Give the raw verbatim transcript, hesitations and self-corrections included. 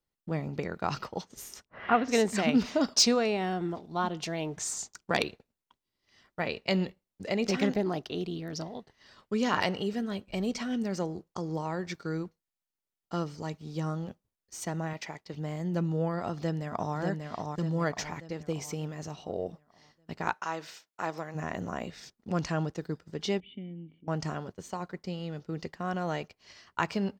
wearing bear goggles. I was going to so, say two a.m., a lot of drinks. Right. Right. And anytime. They could have been like eighty years old. Well, yeah. And even like anytime there's a, a large group of like young, semi-attractive men, the more of them there are, them there are the more attractive they seem as a whole. Like I, I've I've learned that in life. One time with a group of Egyptians, one time with the soccer team in Punta Cana. Like I can